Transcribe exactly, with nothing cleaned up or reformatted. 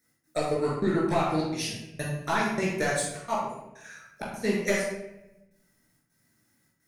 of the recruiter population. And I think that's a problem. I think if